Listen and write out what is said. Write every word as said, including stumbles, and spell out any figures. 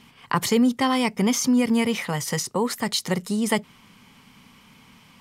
a přemítala, jak nesmírně rychle se spousta čtvrtí za